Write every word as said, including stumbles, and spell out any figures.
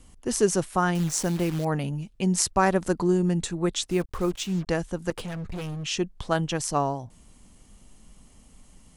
This is a fine Sunday morning, in spite of the gloom into which the approaching death of the campaign should plunge us all.